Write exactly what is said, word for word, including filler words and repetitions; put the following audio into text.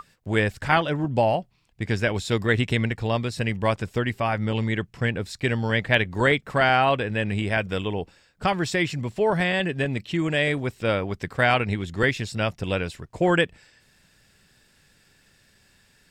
with Kyle Edward Ball, because that was so great. He came into Columbus and he brought the thirty-five millimeter print of Skinamarink, had a great crowd, and then he had the little conversation beforehand and then the Q and A with the, with the crowd, and he was gracious enough to let us record it.